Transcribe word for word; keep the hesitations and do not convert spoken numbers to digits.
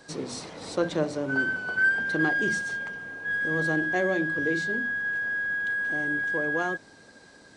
Such as um, Tema East, there was an error in collation, and for a while